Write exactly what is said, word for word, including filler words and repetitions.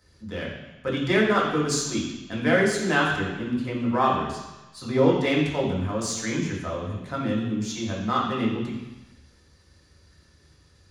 there. But he dared not go to sleep, and very soon after in came the robbers. So the old dame told them how a stranger fellow had come in whom she had not been able to